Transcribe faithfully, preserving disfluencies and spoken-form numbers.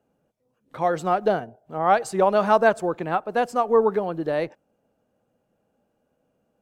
Car's not done. All right, so y'all know how that's working out, but that's not where we're going today.